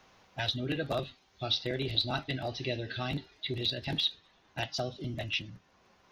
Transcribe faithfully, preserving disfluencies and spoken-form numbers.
As noted above, posterity has not been altogether kind to his attempts at self-invention.